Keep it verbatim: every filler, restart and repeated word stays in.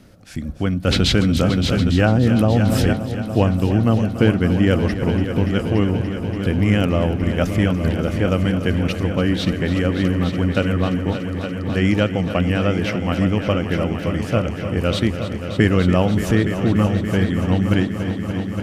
cincuenta sesenta, ya en la once, cuando una mujer vendía los productos de juego, tenía la obligación, desgraciadamente en nuestro país, si quería abrir una cuenta en el banco, de ir acompañada de su marido para que la autorizara. Era así. Pero en la once, una mujer y un hombre